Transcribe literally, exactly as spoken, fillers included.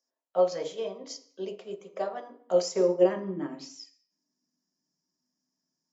Els agents li criticaven el seu gran nas.